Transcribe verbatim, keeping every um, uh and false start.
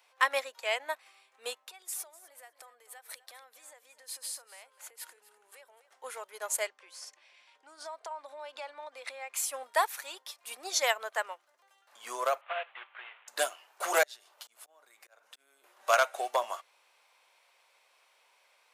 américaine. Mais quelles sont les attentes des Africains vis-à-vis de ce sommet? C'est ce que nous verrons aujourd'hui dans Sahel plus. Nous entendrons également des réactions d'Afrique, du Niger notamment. Il n'y aura pas de présidents courageux qui vont regarder Barack Obama